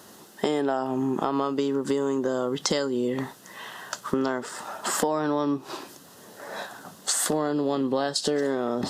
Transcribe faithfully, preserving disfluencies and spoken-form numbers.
And um, I'm going to be reviewing the Retaliator from Nerf. four in one four in one blaster, uh,